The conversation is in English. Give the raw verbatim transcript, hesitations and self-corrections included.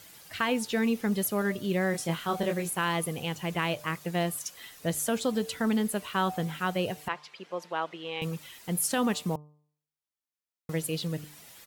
Kai's journey from disordered eater to health at every size and anti-diet activist, the social determinants of health and how they affect people's well-being, and so much more. Conversation with